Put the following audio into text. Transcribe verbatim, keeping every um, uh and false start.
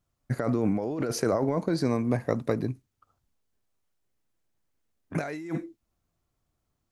Mercado Moura, sei lá, alguma coisa assim, o nome do mercado do pai dele. Aí,